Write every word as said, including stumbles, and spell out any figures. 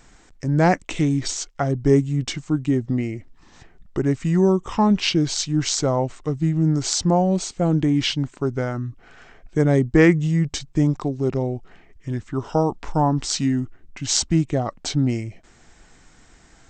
In that case, I beg you to forgive me. But if you are conscious yourself of even the smallest foundation for them, then I beg you to think a little, and if your heart prompts you, to speak out to me.